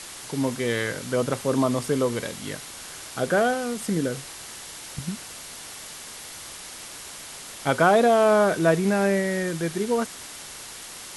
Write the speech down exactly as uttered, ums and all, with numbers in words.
como que de otra forma no se lograría. Acá similar. Uh-huh. Acá era la harina de, de trigo.